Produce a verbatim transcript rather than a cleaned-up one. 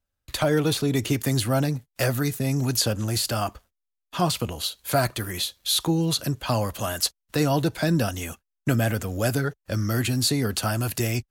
tirelessly to keep things running, everything would suddenly stop. Hospitals, factories, schools, and power plants, they all depend on you. No matter the weather, emergency, or time of day,